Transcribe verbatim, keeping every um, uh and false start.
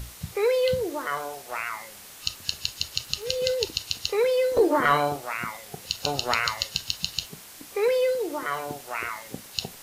Wow, wow. Wow, wow. Wow. Wow, wow.